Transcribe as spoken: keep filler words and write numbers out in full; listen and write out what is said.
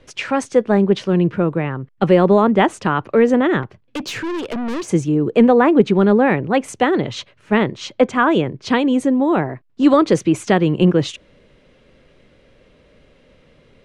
trusted language learning program, available on desktop or as an app. It truly immerses you in the language you want to learn, like Spanish, French, Italian, Chinese, and more. You won't just be studying English.